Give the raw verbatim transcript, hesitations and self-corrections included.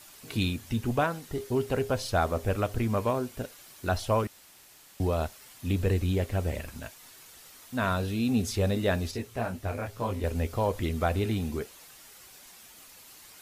chi, titubante, oltrepassava per la prima volta la soglia della sua libreria caverna. Nasi inizia negli anni settanta a raccoglierne copie in varie lingue.